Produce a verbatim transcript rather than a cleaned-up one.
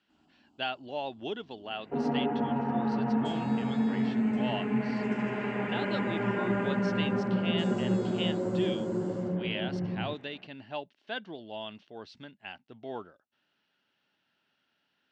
That law would have allowed the state to enforce its own immigration laws. Now that we've heard what states can and can't do, we ask how they can help federal law enforcement at the border.